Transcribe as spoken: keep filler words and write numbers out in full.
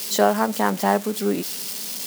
فشار هم کمتر بود روی